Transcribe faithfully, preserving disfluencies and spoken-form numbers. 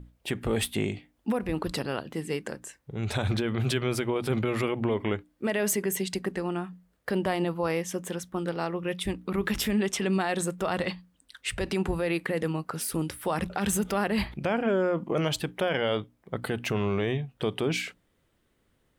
Ce prostii. Vorbim cu celelalte zei toți. Da, începem să căutăm pe în jurul blocului. Mereu se găsește câte una când ai nevoie să-ți răspundă la rugăciuni, rugăciunile cele mai arzătoare. Și pe timpul verii, crede-mă că sunt foarte arzătoare. Dar în așteptarea a Crăciunului, totuși,